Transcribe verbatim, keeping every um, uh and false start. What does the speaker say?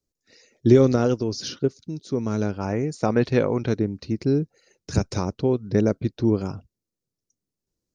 Leonardos Schriften zur Malerei sammelte er unter dem Titel "Trattato della pittura".